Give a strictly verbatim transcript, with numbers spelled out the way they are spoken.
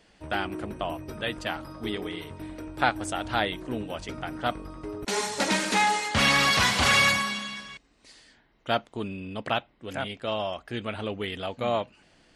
ตามคำตอบได้จาก วี โอ เอ ภาคภาษาไทยกรุงวอชิงตันครับครับคุณนพรัตน์วันนี้ก็คืนวันฮาโลวีนเราก็